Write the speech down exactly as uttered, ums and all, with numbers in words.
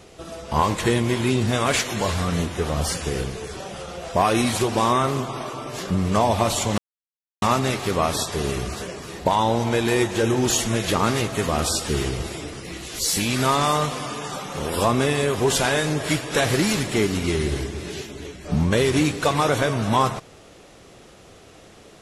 आंखें मिली हैं अश्क बहाने के वास्ते, पाई जुबान नौहा सुनाने के वास्ते, पांव मिले जलूस में जाने के वास्ते, सीना गमे हुसैन की तहरीर के लिए, मेरी कमर है मात